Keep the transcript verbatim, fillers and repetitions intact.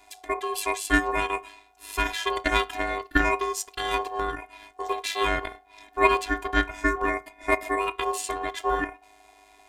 producer, songwriter, fashion icon, artist, and more, Luciana. We're going to talk about her work, her career, and so much more.